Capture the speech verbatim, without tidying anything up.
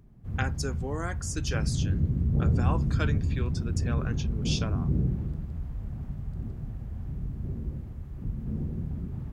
At Dvorak's suggestion, a valve cutting fuel to the tail engine was shut off.